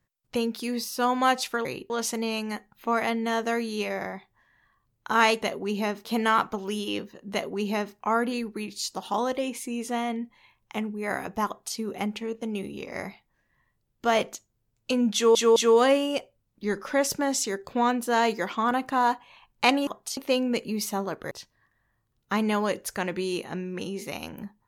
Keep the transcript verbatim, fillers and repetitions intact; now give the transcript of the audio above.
Thank you so much for listening for another year. I that we have cannot believe that we have already reached the holiday season and we are about to enter the new year. But enjoy, enjoy your Christmas, your Kwanzaa, your Hanukkah, anything that you celebrate. I know it's going to be amazing.